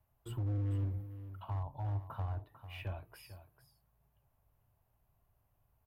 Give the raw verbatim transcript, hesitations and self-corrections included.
Those women are all called sharks.